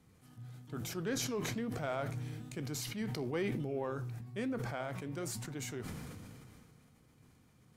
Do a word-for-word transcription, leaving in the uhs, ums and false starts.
The traditional canoe pack can distribute the weight more in the pack and does traditionally